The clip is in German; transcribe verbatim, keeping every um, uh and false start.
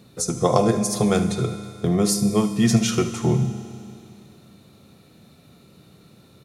Also über alle Instrumente. Wir müssen nur diesen Schritt tun.